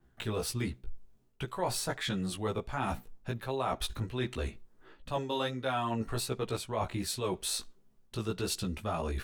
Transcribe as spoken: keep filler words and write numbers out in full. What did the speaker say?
miraculous leap, to cross sections where the path had collapsed completely, tumbling down precipitous rocky slopes to the distant valley